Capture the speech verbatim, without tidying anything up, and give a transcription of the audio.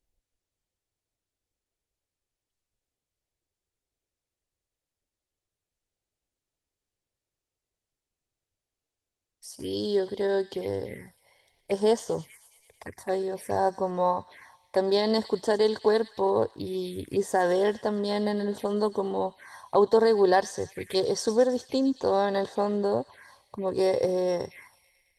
Sí, yo creo que es eso, ¿cachai? O sea, como también escuchar el cuerpo y, y saber también en el fondo como autorregularse, porque es súper distinto en el fondo, como que... eh,